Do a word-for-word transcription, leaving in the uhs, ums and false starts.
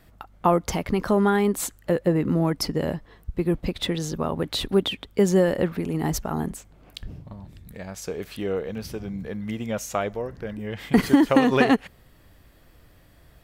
our technical minds a, a bit more to the bigger pictures as well, which which is a, a really nice balance. Oh, yeah, so if you're interested in, in meeting a cyborg, then you should totally